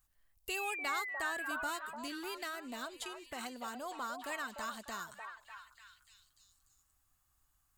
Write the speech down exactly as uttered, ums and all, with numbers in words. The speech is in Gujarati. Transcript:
તેઓ ડાક તાર વિભાગ દિલ્હીના નામચીન પહેલવાનોમાં ગણાતા હતા.